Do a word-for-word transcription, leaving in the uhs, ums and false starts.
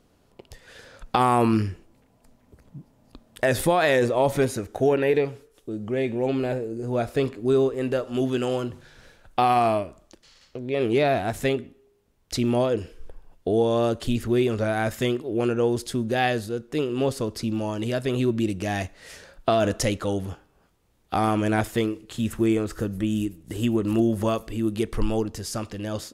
Um, as far as offensive coordinator with Greg Roman, who I think will end up moving on, uh, again, yeah, I think T. Martin or Keith Williams. I, I think one of those two guys, I think more so T. Martin, he, I think he would be the guy uh, to take over. Um, and I think Keith Williams could be, he would move up, he would get promoted to something else